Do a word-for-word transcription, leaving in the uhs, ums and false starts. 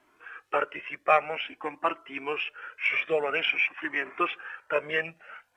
participamos y compartimos sus dolores, sus sufrimientos, también